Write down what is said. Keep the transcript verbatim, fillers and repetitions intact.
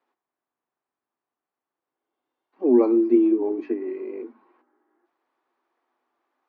好撚撩好似〜